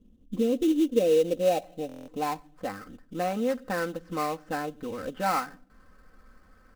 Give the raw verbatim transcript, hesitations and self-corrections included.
Groping his way in the direction of the last sound, Lanyard found the small side door ajar.